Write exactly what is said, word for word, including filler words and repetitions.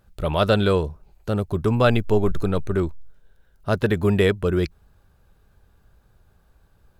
ప్రమాదంలో తన కుటుంబాన్ని పోగొట్టుకున్నప్పుడు అతడి గుండె బరువెక్కింది.